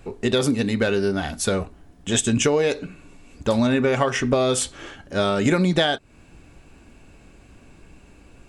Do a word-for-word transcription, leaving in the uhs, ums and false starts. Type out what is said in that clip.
It doesn't get any better than that. So just enjoy it. Don't let anybody harsh your buzz. Uh, you don't need that